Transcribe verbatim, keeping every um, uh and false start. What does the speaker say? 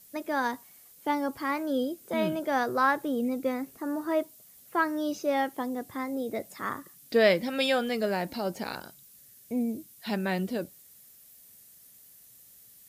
那个 Frangipani 在那个 lobby 那边、嗯、他们会放一些 Frangipani 的茶，对，他们用那个来泡茶，嗯，还蛮特